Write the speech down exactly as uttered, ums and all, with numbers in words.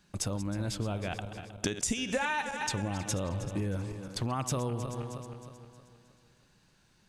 Toronto, man, that's who I got. The T-Dot? Toronto, yeah. Toronto.